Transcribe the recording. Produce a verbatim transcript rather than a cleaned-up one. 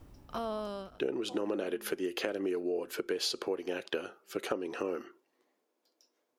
Uh, Dern was nominated for the Academy Award for Best Supporting Actor for Coming Home.